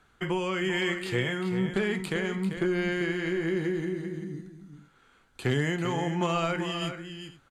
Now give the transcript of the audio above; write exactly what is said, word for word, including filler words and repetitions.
Boy kempe kempe che non mari